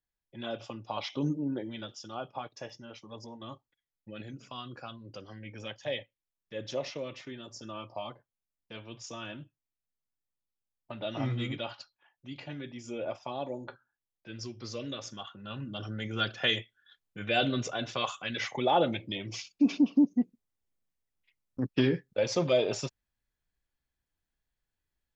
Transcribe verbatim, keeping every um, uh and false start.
innerhalb von 'n paar Stunden, irgendwie nationalparktechnisch oder so, ne, wo man hinfahren kann. Und dann haben wir gesagt: „Hey, der Joshua Tree Nationalpark, der wird's sein.“ Und dann haben wir Mhm. gedacht: „Wie können wir diese Erfahrung denn so besonders machen“, ne? Und dann haben wir gesagt: „Hey, wir werden uns einfach eine Schokolade mitnehmen.“ Okay. Weißt du, weil es ist